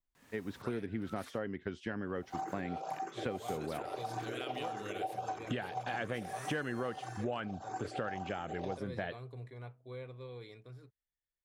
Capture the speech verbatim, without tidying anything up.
it was clear that he was not starting because Jeremy Roach was playing so, so well. I mean, I'm younger and I feel like yeah, I think Jeremy Roach won the starting job. It wasn't that. Como que un acuerdo y entonces